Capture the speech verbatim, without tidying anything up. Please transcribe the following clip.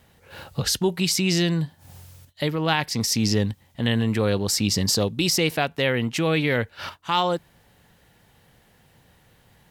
a spooky season, a relaxing season, and an enjoyable season. So be safe out there. Enjoy your holiday.